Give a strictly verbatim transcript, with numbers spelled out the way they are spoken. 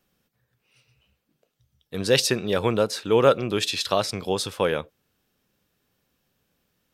Im sechzehnten Jahrhundert loderten durch die Straßen große Feuer.